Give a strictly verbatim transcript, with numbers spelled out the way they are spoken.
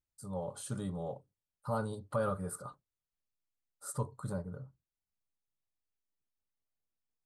その種類も棚にいっぱいあるわけですか？ストックじゃないけど。